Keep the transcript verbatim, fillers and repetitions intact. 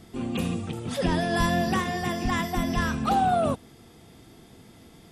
La la la la la la la. Ooh.